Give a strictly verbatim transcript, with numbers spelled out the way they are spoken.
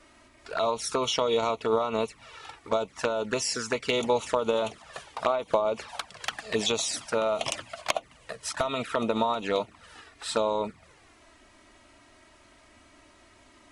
I'll still show you how to run it, but uh, this is the cable for the iPod. It's just uh, it's coming from the module, so